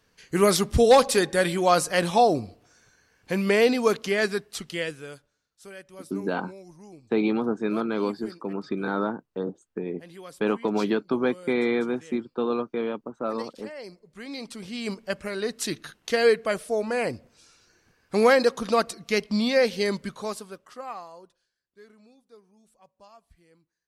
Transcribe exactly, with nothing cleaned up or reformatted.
It was reported that he was at home, and many were gathered together, so that there was no ya. more room. Seguimos haciendo negocios como si nada, este, pero como yo tuve que decir todo lo que había pasado, and they came, bringing to him a paralytic carried by four men. And when they could not get near him because of the crowd, they removed the roof above him